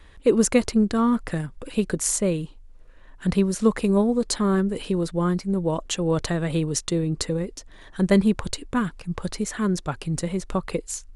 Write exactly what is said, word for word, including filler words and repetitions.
It was getting darker, but he could see, and he was looking all the time that he was winding the watch or whatever he was doing to it, and then he put it back and put his hands back into his pockets.